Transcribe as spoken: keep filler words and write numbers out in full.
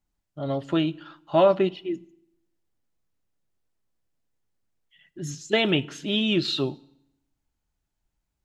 Não, não, foi Robert Zemeckis, isso.